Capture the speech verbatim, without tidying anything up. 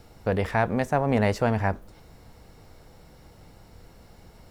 สวัสดีครับไม่ทราบว่ามีอะไรช่วยไหมครับ